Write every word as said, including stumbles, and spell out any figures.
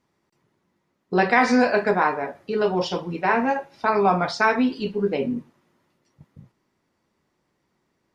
La casa acabada i la bossa buidada fan l'home savi i prudent.